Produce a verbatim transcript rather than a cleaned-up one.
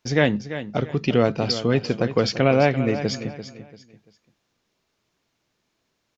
Horrez gain, arku-tiroa eta zuhaitzetako eskalada egin daitezke.